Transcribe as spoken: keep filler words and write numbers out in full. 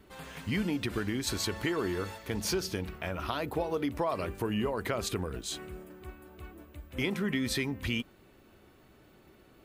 You need to produce a superior, consistent, and high-quality product for your customers. Introducing P